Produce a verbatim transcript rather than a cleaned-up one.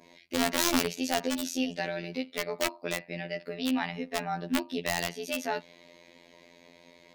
tema treenerist isa Tõnis Sildaru oli tütrega kokku leppinud, et kui viimane hüpe maandub nuki peale, siis ei saa